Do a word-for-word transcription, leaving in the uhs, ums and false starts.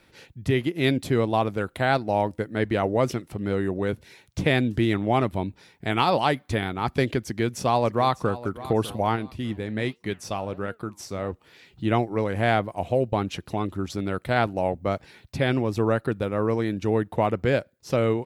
dig into a lot of their catalog that maybe I wasn't familiar with, ten being one of them. And I like ten. I think it's a good, solid rock record. Of course, Y and T, they make good, solid records, so you don't really have a whole bunch of clunkers in their catalog. But ten was a record that I really enjoyed quite a bit. So